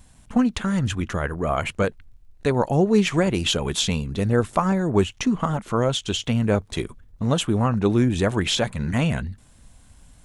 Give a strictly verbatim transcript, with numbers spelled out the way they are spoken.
Twenty times we tried to rush, but they were always ready, so it seemed, and their fire was too hot for us to stand up to, unless we wanted to lose every second man.